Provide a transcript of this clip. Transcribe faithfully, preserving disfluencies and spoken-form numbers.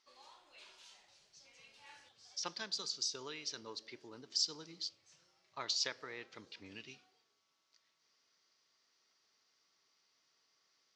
Sometimes those facilities and those people in the facilities are separated from community.